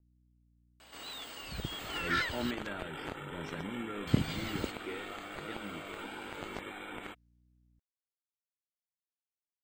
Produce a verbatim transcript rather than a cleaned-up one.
Elle emménage dans un immeuble new-yorkais à Verneuil.